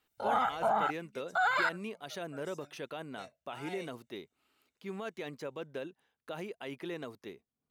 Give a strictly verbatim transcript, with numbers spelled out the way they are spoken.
पण आजपर्यंत त्यांनी अशा नरभक्षकांना पाहिले नव्हते किंवा त्यांच्याबद्दल काही ऐकले नव्हते.